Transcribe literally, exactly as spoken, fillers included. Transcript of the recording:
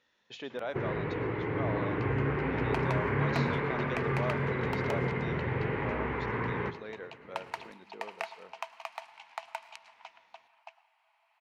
industry that I fell into as well. And, and uh, once you kind of get the bug, it is tough to leave uh, almost thirty years later uh, between the two of us. So.